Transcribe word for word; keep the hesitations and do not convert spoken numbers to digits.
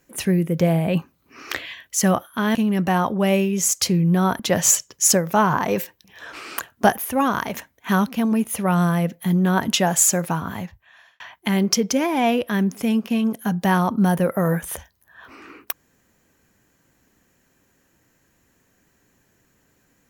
through the day. So I'm thinking about ways to not just survive, but thrive. How can we thrive and not just survive? And today I'm thinking about Mother Earth.